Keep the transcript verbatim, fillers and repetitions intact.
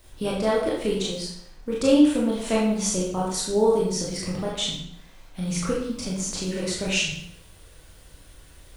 He had delicate features, redeemed from effeminacy by the swarthiness of his complexion and his quick intensity of expression.